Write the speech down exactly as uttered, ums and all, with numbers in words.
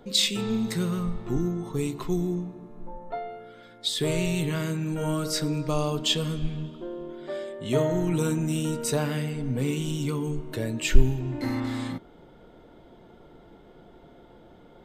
情歌不会哭，虽然我曾保证有了你再没有感触。